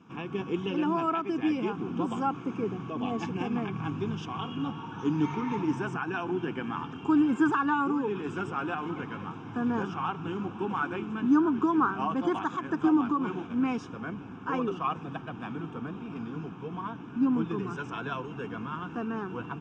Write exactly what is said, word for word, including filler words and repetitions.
حاجه الا اللي هو راضي بيها بالظبط كده. طبعا احنا اهم حاجه عندنا شعارنا ان كل الازاز عليه عروض يا جماعه. كل الازاز عليه عروض. كل الازاز عليه عروض يا جماعه. تمام. ده شعارنا يوم الجمعه دايما. يوم الجمعه آه بتفتح حتى في يوم الجمعه. ماشي تمام. هو أيوه. ده شعارنا اللي احنا بنعمله تملي ان يوم الجمعه يوم كل الجمعة. الازاز عليه عروض يا جماعه. تمام.